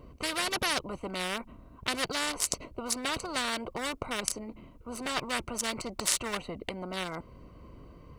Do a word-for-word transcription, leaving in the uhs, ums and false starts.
They ran about with the mare, and at last there was not a land or a person who was not represented distorted in the mare.